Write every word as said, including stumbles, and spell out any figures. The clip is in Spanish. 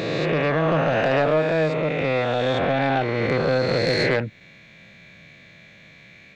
La derrota es porque no les ponen algún tipo de protección.